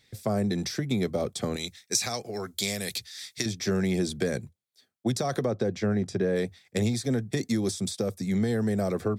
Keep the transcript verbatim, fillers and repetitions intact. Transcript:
find intriguing about Tony is how organic his journey has been. We talk about that journey today, and he's going to hit you with some stuff that you may or may not have heard